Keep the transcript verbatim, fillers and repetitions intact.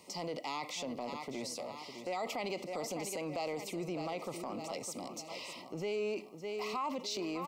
intended action by the producer. They are trying to get the person to sing better through the microphone placement. They have achieved